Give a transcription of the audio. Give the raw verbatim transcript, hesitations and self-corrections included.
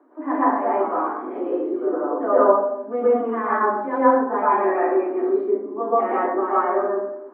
have bond to H two O. So when we have just fire, we should look at violence